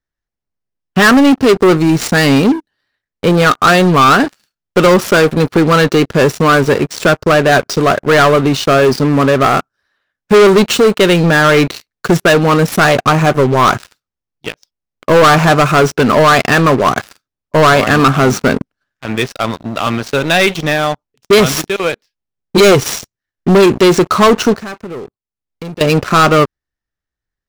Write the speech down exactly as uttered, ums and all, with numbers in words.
How many people have you seen in your own life, but also if we want to depersonalize it, extrapolate out to like reality shows and whatever, who are literally getting married because they want to say, I have a wife. Yes. Or I have a husband, or I am a wife, or I am a husband. And this, I'm, I'm a certain age now. It's yes. time to do it. Yes. We, there's a cultural capital in being part of